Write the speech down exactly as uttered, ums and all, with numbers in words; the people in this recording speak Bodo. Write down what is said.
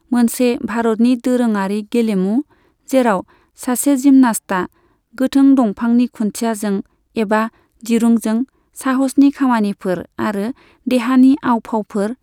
मोनसे भारतनि दोरोङारि गेलेमु जेराव सासे जिमनास्टा गोथों दंफांनि खुन्थियाजों एबा दिरुंजों साहसनि खामानिफोर आरो देहानि आव फावफोर